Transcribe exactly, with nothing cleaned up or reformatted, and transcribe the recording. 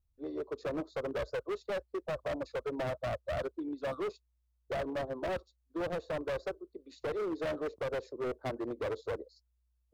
روی یک و چهار صدم درصد رشد کرد که تقریبا مشابه تعرفه میزان رشد در ماه مارس دو و هشت درصد بود که بیشترین میزان رشد بعد از شروع پاندمی در استرالیا است.